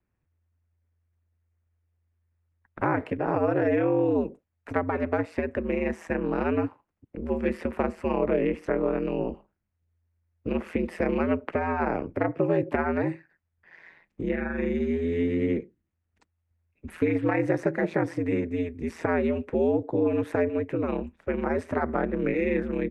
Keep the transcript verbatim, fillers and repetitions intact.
Ah, que da hora. Eu trabalhei bastante também essa semana. Vou ver se eu faço uma hora extra agora no, no fim de semana pra, pra aproveitar, né? E aí fiz mais essa questão assim de, de, de sair um pouco. Eu não saí muito, não. Foi mais trabalho mesmo.